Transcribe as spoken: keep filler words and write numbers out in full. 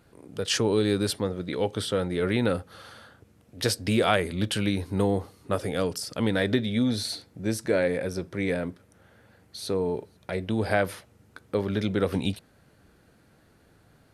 that show earlier this month with the orchestra and the arena, just D I, literally no, nothing else. I mean, I did use this guy as a preamp, so I do have a little bit of an E Q.